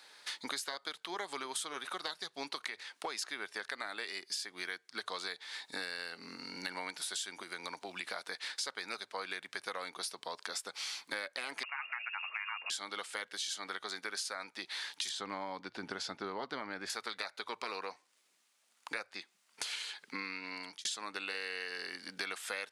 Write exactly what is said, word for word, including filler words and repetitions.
In questa apertura volevo solo ricordarti appunto che puoi iscriverti al canale e seguire le cose eh, nel momento stesso in cui vengono pubblicate, sapendo che poi le ripeterò in questo podcast. Eh, è anche ci sono delle offerte, ci sono delle cose interessanti, ci sono detto interessanti due volte, ma mi ha destato il gatto, è colpa loro. Gatti. Mm, ci sono delle, delle offerte